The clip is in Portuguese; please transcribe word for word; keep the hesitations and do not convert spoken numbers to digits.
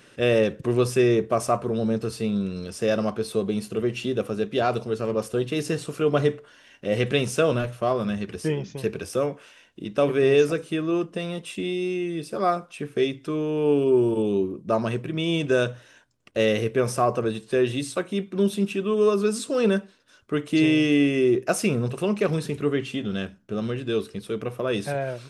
É, por você passar por um momento assim, você era uma pessoa bem extrovertida, fazia piada, conversava bastante, aí você sofreu uma rep- é, repreensão, né, que fala, né, repress- Sim, sim. repressão, e talvez Repreensão. aquilo tenha te, sei lá, te feito dar uma reprimida, é, repensar talvez de ter agido, só que num sentido às vezes ruim, né? Sim. Porque, assim, não tô falando que é ruim ser introvertido, né? Pelo amor de Deus, quem sou eu pra falar isso? É,